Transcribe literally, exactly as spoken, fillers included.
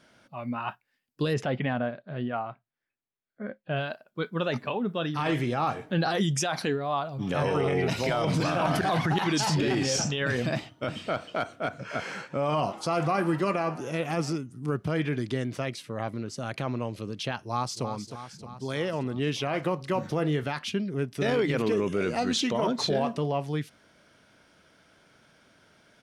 I'm uh, Blair's taken out a, a uh, uh, what are they called? A bloody A V O. And uh, exactly right. I'm, no, I'm, I'm, I'm prohibited from being near him. Oh, so mate, we got um, as repeated again. Thanks for having us uh, coming on for the chat last time, last, last, last, Blair last, on the news show. Got got plenty of action with. Uh, yeah, we get a little bit of response. Haven't you got quite yeah. the lovely.